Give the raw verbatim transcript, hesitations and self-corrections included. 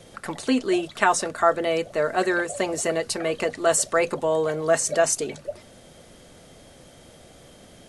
completely calcium carbonate. There are other things in it to make it less breakable and less dusty.